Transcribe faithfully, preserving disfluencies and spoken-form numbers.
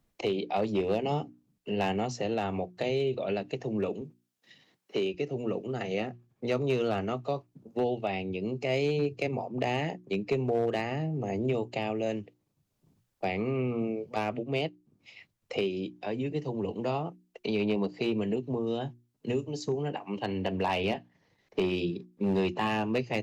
thì ở giữa nó là nó sẽ là một cái gọi là cái thung lũng. Thì cái thung lũng này á giống như là nó có vô vàn những cái cái mỏm đá, những cái mô đá mà nhô cao lên khoảng ba bốn mét. Thì ở dưới cái thung lũng đó, như như mà khi mà nước mưa á, nước nó xuống nó đọng thành đầm lầy á, thì người ta mới khai